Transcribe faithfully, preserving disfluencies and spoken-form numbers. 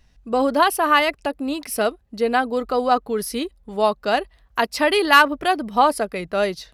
बहुधा सहायक तकनीकसब जेना गुरकौआ कुर्सी, वॉकर, आ छड़ी लाभप्रद भऽ सकैत अछि।